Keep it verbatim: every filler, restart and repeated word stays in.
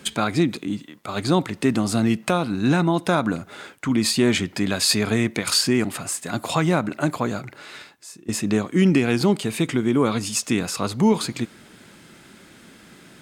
par exemple, par exemple, était dans un état lamentable. Tous les sièges étaient lacérés, percés, enfin, c'était incroyable, incroyable. Et c'est d'ailleurs une des raisons qui a fait que le vélo a résisté à Strasbourg, c'est que les